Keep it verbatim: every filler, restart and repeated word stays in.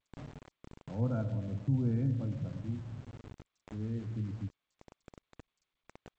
Ahora, cuando estuve en Paysandú, que